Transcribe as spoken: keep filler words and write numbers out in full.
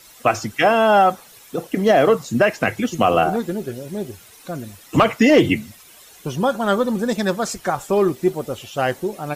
βασικά έχω και μια ερώτηση. Εντάξει, να κλείσουμε, αλλά. Εννοείται, εννοείται, εννοείται. Κάντε με. Σμακ τι έγινε? Το Smack, Παναγιώτη μου, δεν έχει ανεβάσει καθόλου τίποτα στο site του.